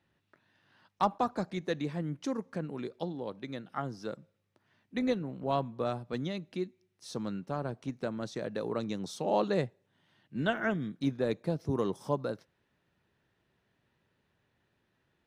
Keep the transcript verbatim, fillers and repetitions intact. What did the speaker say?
Apakah kita dihancurkan oleh Allah dengan azab, dengan wabah, penyakit, sementara kita masih ada orang yang soleh? Na'am, idza kathural khabath.